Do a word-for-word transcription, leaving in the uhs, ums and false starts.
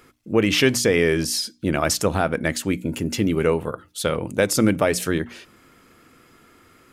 What he should say is, you know, I still have it next week and continue it over. So that's some advice for your